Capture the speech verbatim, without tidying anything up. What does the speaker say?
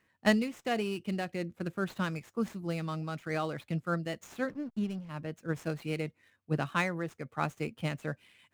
A new study conducted for the first time exclusively among Montrealers confirmed that certain eating habits are associated with a higher risk of prostate cancer.